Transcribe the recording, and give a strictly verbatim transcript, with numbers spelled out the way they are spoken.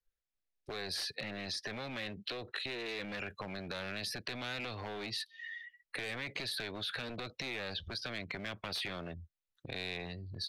Pues en este momento que me recomendaron este tema de los hobbies, créeme que estoy buscando actividades pues también que me apasionen. Eh,